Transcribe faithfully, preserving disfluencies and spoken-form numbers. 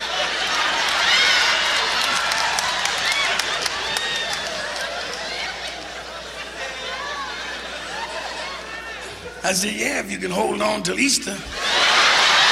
I said, yeah, if you can hold on till Easter.